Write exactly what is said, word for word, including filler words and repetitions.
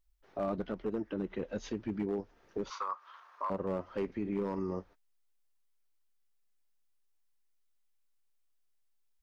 uh, that are present like uh, S A P B O, yes, uh, or uh, Hyperion.